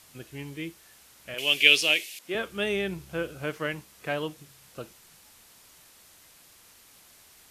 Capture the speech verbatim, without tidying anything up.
in the community. And one girl's like, "Yep, me and her, her friend Caleb." Like,